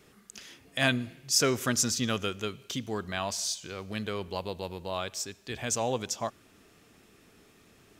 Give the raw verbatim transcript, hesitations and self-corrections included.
And so, for instance, you know, the, the keyboard, mouse, uh, window, blah, blah, blah, blah, blah, it's, it, it has all of its hard